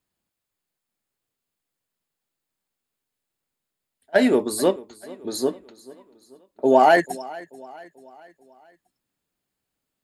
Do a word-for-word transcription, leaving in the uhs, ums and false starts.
ايوه بالظبط بالظبط. هو عايز